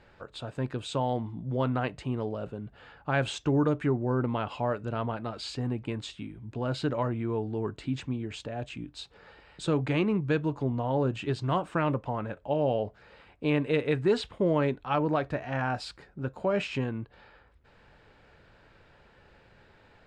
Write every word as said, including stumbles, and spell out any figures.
I think of Psalm one nineteen eleven. I have stored up your word in my heart that I might not sin against you. Blessed are you, O Lord. Teach me your statutes. So gaining biblical knowledge is not frowned upon at all. And at this point, I would like to ask the question,